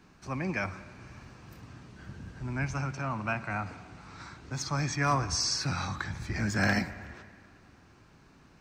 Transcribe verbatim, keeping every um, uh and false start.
Flamingo. And then there's the hotel in the background. This place, y'all, is so confusing.